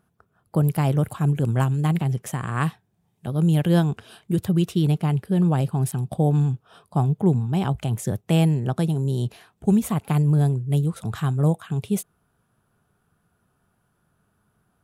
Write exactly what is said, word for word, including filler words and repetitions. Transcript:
กลไกลดความเหลื่อมล้ำด้านการศึกษาแล้วก็มีเรื่องยุทธวิธีในการเคลื่อนไหวของสังคมของกลุ่มไม่เอาแก่งเสือเต้นแล้วก็ยังมีภูมิศาสตร์การเมืองในยุคสงครามโลกครั้งที่